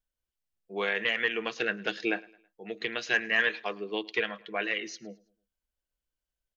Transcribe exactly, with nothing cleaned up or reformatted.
ونعمل له مثلا دخله، وممكن مثلا نعمل حظاظات كده مكتوب عليها اسمه.